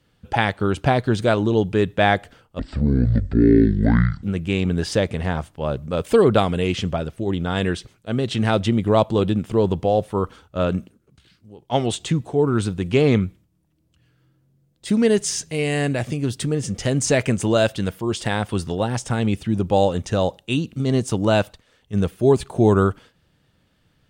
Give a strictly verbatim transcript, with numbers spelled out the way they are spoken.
Packers. Packers got a little bit back uh, throwing the ball late in the game in the second half, but uh, thorough domination by the 49ers. I mentioned how Jimmy Garoppolo didn't throw the ball for uh, almost two quarters of the game. Two minutes and I think it was two minutes and ten seconds left in the first half was the last time he threw the ball until eight minutes left in the fourth quarter.